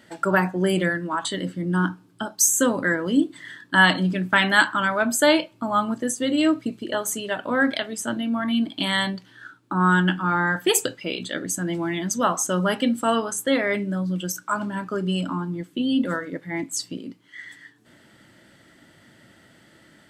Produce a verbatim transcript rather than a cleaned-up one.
Go back later and watch it if you're not up so early. Uh, you can find that on our website along with this video, p p l c dot org, every Sunday morning, and on our Facebook page every Sunday morning as well. So like and follow us there, and those will just automatically be on your feed or your parents' feed.